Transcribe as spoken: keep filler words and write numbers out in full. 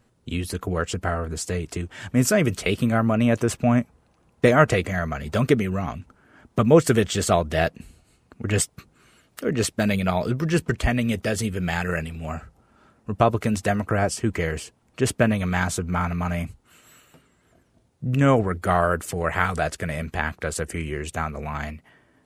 use the coercive power of the state to, I mean, it's not even taking our money at this point. They are taking our money, don't get me wrong. But most of it's just all debt. We're just, we're just spending it all. We're just pretending it doesn't even matter anymore. Republicans, Democrats, who cares? Just spending a massive amount of money. No regard for how that's going to impact us a few years down the line.